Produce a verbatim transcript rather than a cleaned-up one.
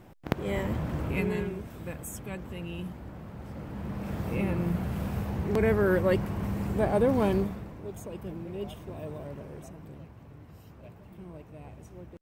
Yeah. And, and then that scud thingy. And whatever, like, the other one looks like a midge fly larva or something. Kind of like that. It's like